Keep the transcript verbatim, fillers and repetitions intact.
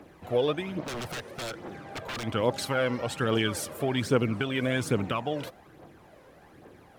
quality. The fact that, according to Oxfam, Australia's forty-seven billionaires have doubled